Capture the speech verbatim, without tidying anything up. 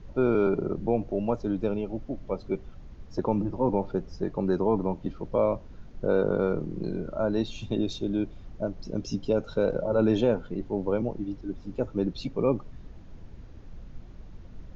peu, bon, pour moi, c'est le dernier recours parce que c'est comme des drogues, en fait. C'est comme des drogues, donc il faut pas euh, aller chez, chez le, un, un psychiatre à la légère. Il faut vraiment éviter le psychiatre, mais le psychologue,